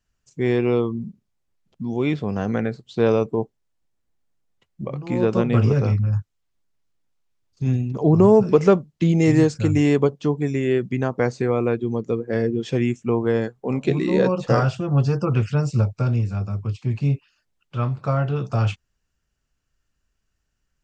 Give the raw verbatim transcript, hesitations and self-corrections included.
फिर अ, वही सुना है मैंने सबसे ज्यादा तो। बाकी उनो ज्यादा तो नहीं बढ़िया पता। गेम है। हम्म उनो हाँ, अरे मतलब टीनेजर्स ठीक के है। लिए, बच्चों के लिए, बिना पैसे वाला, जो मतलब है, जो शरीफ लोग हैं उनके उनो लिए और अच्छा है। ताश में मुझे तो डिफरेंस लगता नहीं ज्यादा कुछ, क्योंकि ट्रम्प कार्ड ताश